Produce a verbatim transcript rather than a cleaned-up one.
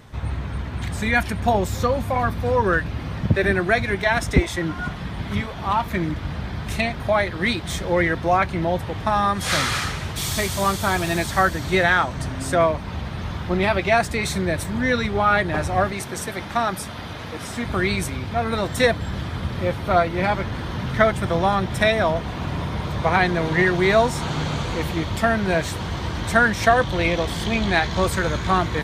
So you have to pull so far forward that in a regular gas station, you often can't quite reach, or you're blocking multiple pumps and it takes a long time, and then it's hard to get out. So when you have a gas station that's really wide and has R V specific pumps, it's super easy. Another little tip, if uh, you have a coach with a long tail behind the rear wheels, if you turn the turn sharply, it'll swing that closer to the pump if